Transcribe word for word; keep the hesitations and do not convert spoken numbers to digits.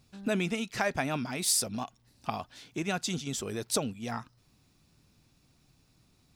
那明天一开盘要买什么？好，一定要进行所谓的重压。